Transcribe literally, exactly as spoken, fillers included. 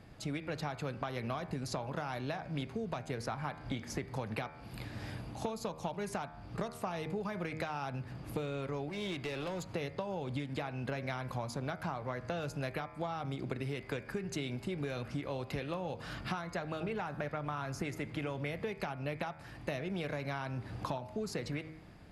ชีวิตประชาชนไปอย่างน้อยถึงสองรายและมีผู้บาดเจ็บสาหัสอีกสิบคนครับโฆษกของบริษัทรถไฟผู้ให้บริการเฟอร์โรวีเดโลสเตโตยืนยันรายงานของสำนักข่าวรอยเตอร์สนะครับว่ามีอุบัติเหตุเกิดขึ้นจริงที่เมืองพิโอเทโลห่างจากเมืองมิลานไปประมาณสี่สิบกิโลเมตรด้วยกันนะครับแต่ไม่มีรายงานของผู้เสียชีวิต